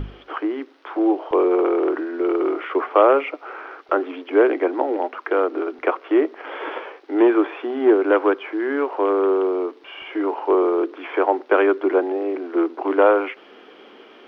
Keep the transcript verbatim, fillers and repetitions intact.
prix pour euh, le chauffage individuel également, ou en tout cas de, de quartier, mais aussi euh, la voiture, euh, sur euh, différentes périodes de l'année, le brûlage